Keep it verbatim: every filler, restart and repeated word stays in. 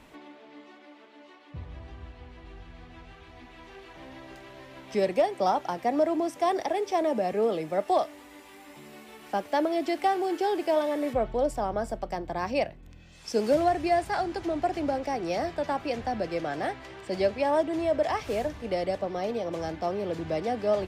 Jurgen Klopp akan merumuskan rencana baru Liverpool. Fakta mengejutkan muncul di kalangan Liverpool selama sepekan terakhir. Sungguh luar biasa untuk mempertimbangkannya, tetapi entah bagaimana, sejak Piala Dunia berakhir, tidak ada pemain yang mengantongi lebih banyak gol